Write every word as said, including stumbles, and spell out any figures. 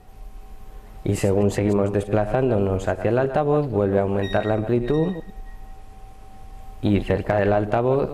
Y según seguimos desplazándonos hacia el altavoz, vuelve a aumentar la amplitud y cerca del altavoz